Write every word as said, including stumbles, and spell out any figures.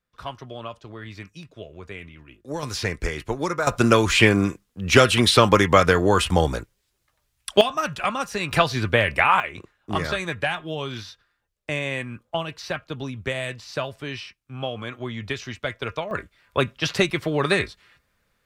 comfortable enough to where he's an equal with Andy Reid. We're on the same page, but what about the notion judging somebody by their worst moment? Well, I'm not I'm not saying Kelsey's a bad guy. I'm yeah. saying that that was an unacceptably bad, selfish moment where you disrespected authority. Like, just take it for what it is.